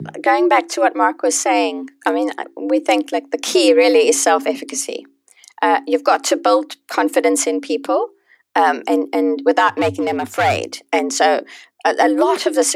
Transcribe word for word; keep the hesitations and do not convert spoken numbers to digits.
going back to what Mark was saying, I mean, we think like the key really is self-efficacy. Uh, you've got to build confidence in people um, and, and without making them afraid. And so a, a lot of the